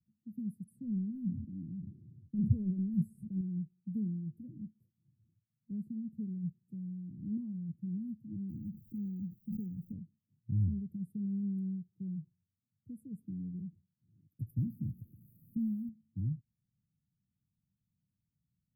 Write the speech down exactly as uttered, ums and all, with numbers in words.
Det finns ett zonmöte nu som pågår nästan dygnet runt. Jag känner till ett eh, maratonmöte bland annat som är på fyra sju. Mm. Som du kan zooma in och ut på precis när du vill. Ett svenskt möte? Nej. Mm.